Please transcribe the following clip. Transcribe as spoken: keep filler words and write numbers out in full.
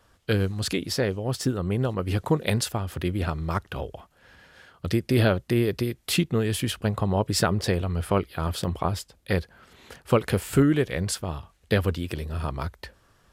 Øh, måske især i vores tid, og minde om, at vi har kun ansvar for det, vi har magt over. Og det, det, her, det, det er tit noget, jeg synes, spring kommer op i samtaler med folk, jeg har haft som præst, at folk kan føle et ansvar, der hvor de ikke længere har magt.